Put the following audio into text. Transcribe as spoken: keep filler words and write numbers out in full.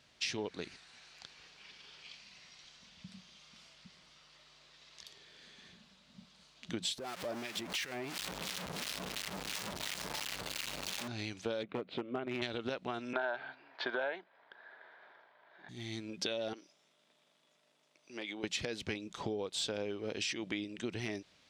shortly. Good start by Magic Train. They've uh, got some money out of that one uh, today. And um, Mega Witch has been caught, so uh, she'll be in good hands.